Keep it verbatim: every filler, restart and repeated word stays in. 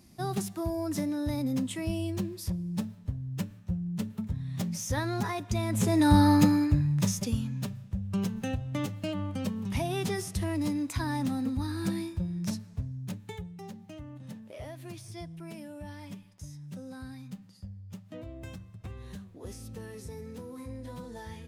Silver spoons and linen dreams, sunlight dancing on the steam. Pages turn and time unwinds. Every sip rewrites the lines. Whispers in the window light.